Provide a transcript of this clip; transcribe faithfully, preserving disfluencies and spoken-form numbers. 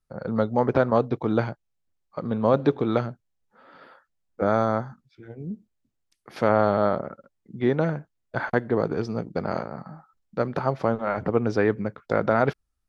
المجموع بتاع المواد كلها، من المواد كلها. ف فاهمني؟ فجينا: يا حاج بعد إذنك، ده أنا ده امتحان فاينل، اعتبرني زي ابنك بتاع ده، أنا عارف